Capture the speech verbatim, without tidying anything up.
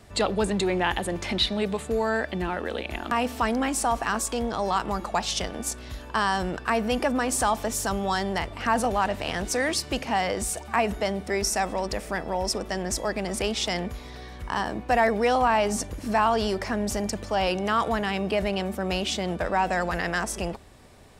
wasn't doing that as intentionally before, and now I really am. I find myself asking a lot more questions. Um, I think of myself as someone that has a lot of answers because I've been through several different roles within this organization. Um, but I realize value comes into play not when I'm giving information, but rather when I'm asking questions.